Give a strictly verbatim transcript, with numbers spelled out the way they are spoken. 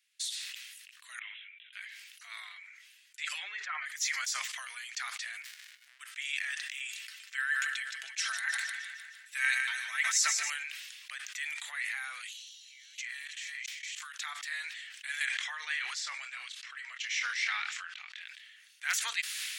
quite often today. Um, the only time I could see myself parlaying top ten would be at a very predictable track that I liked someone but didn't quite have a huge edge for a top ten, and then parlay it with someone that was pretty much a sure shot for a top ten. That's about the